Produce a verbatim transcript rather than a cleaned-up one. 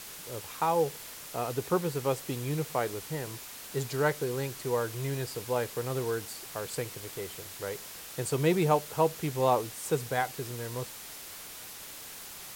of how uh, the purpose of us being unified with Him is directly linked to our newness of life, or in other words, our sanctification, right? And so maybe help help people out. It says baptism there. Most